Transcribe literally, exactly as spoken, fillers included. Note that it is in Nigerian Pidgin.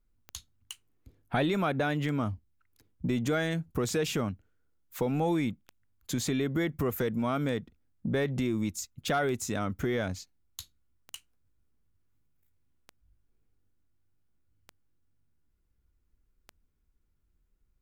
Halima Danjuma dey join procession for Mawlid to celebrate Prophet Muhammad birthday with charity and prayers.